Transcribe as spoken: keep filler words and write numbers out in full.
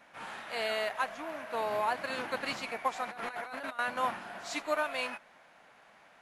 eh, aggiunto altre giocatrici che possono dare una grande mano, sicuramente